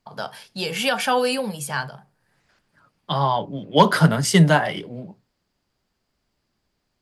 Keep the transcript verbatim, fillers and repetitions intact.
的，也是要稍微用一下的。啊，我我可能现在我